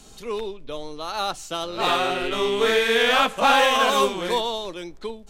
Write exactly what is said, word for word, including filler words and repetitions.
Trou dans la salée, alloué à faire, alloué, encore un coup